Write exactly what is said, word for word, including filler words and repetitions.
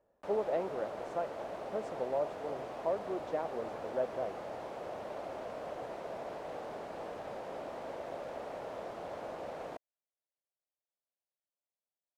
Full of anger at the sight, Percival launched one of his hardwood javelins at the Red Knight.